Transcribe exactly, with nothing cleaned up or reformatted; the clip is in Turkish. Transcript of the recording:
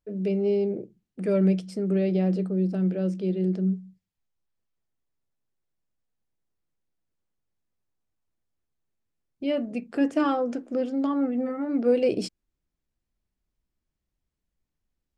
Beni görmek için buraya gelecek, o yüzden biraz gerildim. Ya dikkate aldıklarından mı bilmiyorum ama böyle iş